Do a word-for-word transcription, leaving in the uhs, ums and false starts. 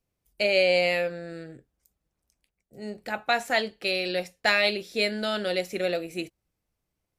Eh, capaz al que lo está eligiendo no le sirve lo que hiciste.